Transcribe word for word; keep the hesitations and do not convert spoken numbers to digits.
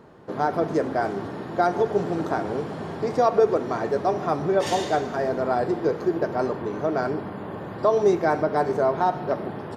ภาคเท่าเทียมกันการควบคุมคุมขังที่ชอบด้วยกฎหมายจะต้องทำเพื่อป้องกันภัยอันตรายที่เกิดขึ้นจากการหลบหนีเท่านั้นต้องมีการประกันอิสรภาพกับ